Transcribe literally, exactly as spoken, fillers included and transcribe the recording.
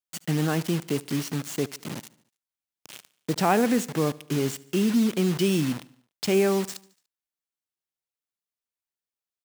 in the nineteen fifties and sixties. The title of his book is Eden Indeed, Tales